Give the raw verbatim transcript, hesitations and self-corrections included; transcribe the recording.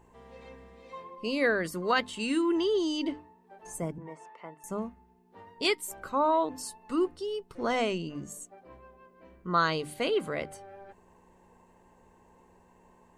"Here's what you need," said Miss Pencil. "It's called Spooky Plays. My favorite